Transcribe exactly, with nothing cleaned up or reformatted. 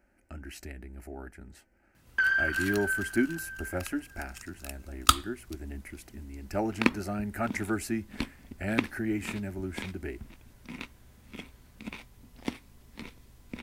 understanding of origins. Ideal for students, professors, pastors, and lay readers with an interest in the intelligent design controversy and creation-evolution debate.